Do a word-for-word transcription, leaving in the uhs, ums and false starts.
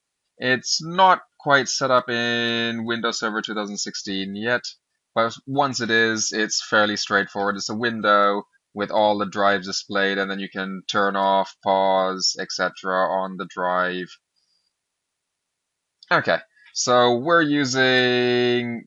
It's not quite set up in Windows Server two thousand sixteen yet, but once it is, it's fairly straightforward. It's a window with all the drives displayed, and then you can turn off, pause, et cetera on the drive. Okay, so we're using